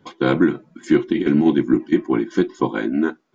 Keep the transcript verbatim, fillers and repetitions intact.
Portables furent également développés pour les fêtes foraines.